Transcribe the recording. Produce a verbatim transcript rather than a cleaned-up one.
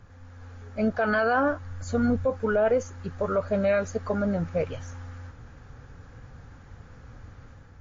En Canadá son muy populares y por lo general se comen en ferias.